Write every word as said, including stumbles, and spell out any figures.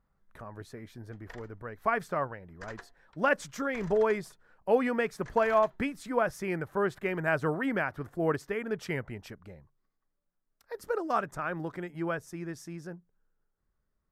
conversations and before the break. Five-star Randy writes, let's dream, boys. O U makes the playoff, beats U S C in the first game, and has a rematch with Florida State in the championship game. I'd spent a lot of time looking at U S C this season.